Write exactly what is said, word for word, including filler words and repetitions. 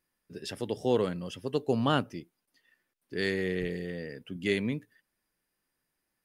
σε αυτό το χώρο εννοώ, σε αυτό το κομμάτι ε, του gaming,